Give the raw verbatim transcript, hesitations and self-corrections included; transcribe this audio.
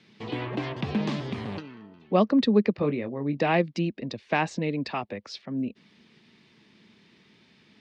Welcome to Wikipedia, where we dive deep into fascinating topics from the